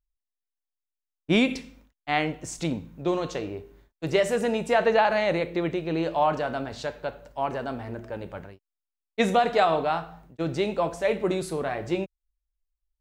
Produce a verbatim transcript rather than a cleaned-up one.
Heat and steam दोनों चाहिए। तो जैसे जैसे नीचे आते जा रहे हैं रिएक्टिविटी के लिए और ज्यादा मशक्कत और ज्यादा मेहनत करनी पड़ रही है। इस बार क्या होगा, जो जिंक ऑक्साइड प्रोड्यूस हो रहा है, जिंक